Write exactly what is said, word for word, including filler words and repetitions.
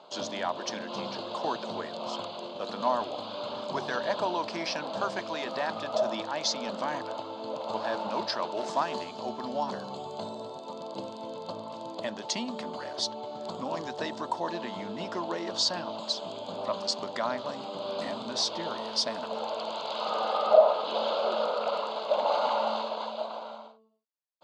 is the opportunity to record the whales. But the narwhal, with their echolocation perfectly adapted to the icy environment, will have no trouble finding open water. And the team can rest knowing that they've recorded a unique array of sounds from this beguiling and mysterious animal.